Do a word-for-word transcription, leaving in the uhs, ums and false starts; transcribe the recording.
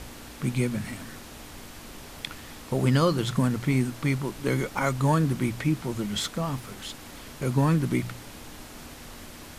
be given him. But we know there's going to be people, there are going to be people that are scoffers. There are going to be